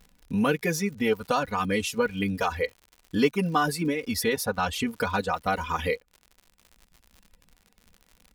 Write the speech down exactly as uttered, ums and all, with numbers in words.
مرکزی دیوتا رامیشور لنگا ہے، لیکن ماضی میں اسے سداشیو کہا جاتا رہا ہے۔